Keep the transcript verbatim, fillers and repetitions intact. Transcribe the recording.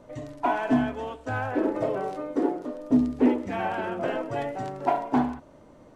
para gozarlo de Camagüey.